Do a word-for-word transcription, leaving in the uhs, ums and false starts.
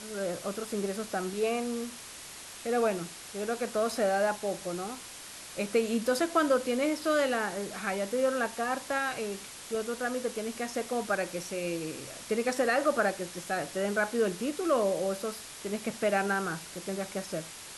eh, otros ingresos también. Pero bueno, yo creo que todo se da de a poco, ¿no? Este, y entonces cuando tienes eso de la, ajá, ya te dieron la carta, eh, ¿qué otro trámite tienes que hacer como para que se, tienes que hacer algo para que te, te den rápido el título, o, o eso tienes que esperar nada más? ¿Qué tendrías que hacer?